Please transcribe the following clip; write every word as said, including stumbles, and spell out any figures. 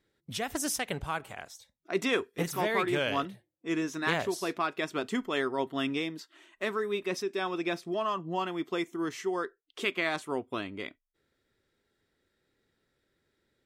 Jeff has a second podcast. I do. It's, it's called Party good. of One. It is an actual yes. play podcast about two-player role-playing games. Every week I sit down with a guest one-on-one and we play through a short, kick-ass role-playing game.